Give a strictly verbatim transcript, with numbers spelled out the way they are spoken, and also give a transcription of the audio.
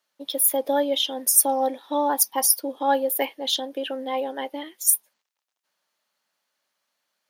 اینکه صدایشان سالها از پستوهای ذهنشان بیرون نیامده است.